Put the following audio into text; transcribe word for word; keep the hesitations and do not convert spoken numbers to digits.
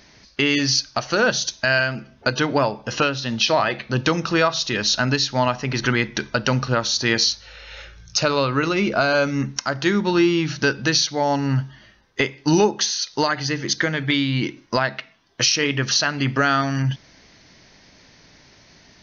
is a first. Um, a dun well, a first in Schleich, the Dunkleosteus, and this one I think is going to be a, a Dunkleosteus Tellerili. Um, I do believe that this one, it looks like as if it's going to be like a shade of sandy brown.